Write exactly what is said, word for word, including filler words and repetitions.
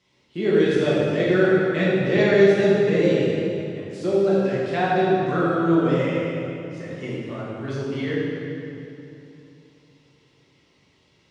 Here is the beggar, and there is the bay, and so let the cabin burn away, said Hitty on Grizzlebeard.